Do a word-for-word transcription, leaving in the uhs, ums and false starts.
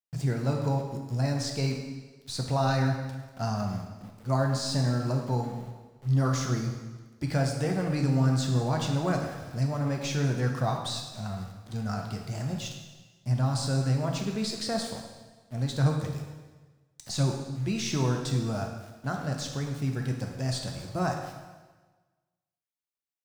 with your local landscape supplier, um, garden center, local nursery, because they're going to be the ones who are watching the weather. They want to make sure that their crops um, do not get damaged, and also they want you to be successful. At least I hope they do. So be sure to uh, not let spring fever get the best of you, but